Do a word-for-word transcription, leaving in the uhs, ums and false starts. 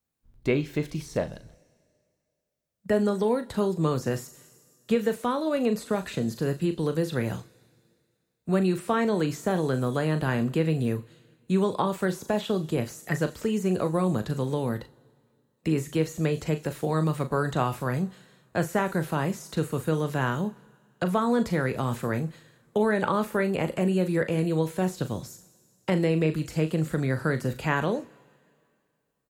Day fifty-seven. Then the Lord told Moses, "Give the following instructions to the people of Israel. When you finally settle in the land I am giving you, you will offer special gifts as a pleasing aroma to the Lord. These gifts may take the form of a burnt offering, a sacrifice to fulfill a vow, a voluntary offering, or an offering at any of your annual festivals, and they may be taken from your herds of cattle,